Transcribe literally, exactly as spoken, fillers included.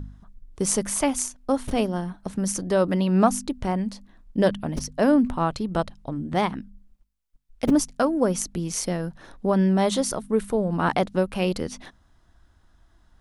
The success or failure of Mister Daubeny must depend not on his own party but on them. It must always be so when measures of reform are advocated